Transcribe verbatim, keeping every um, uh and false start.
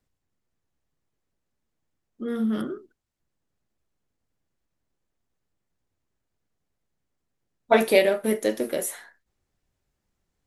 Ujú. Cualquier objeto de tu casa.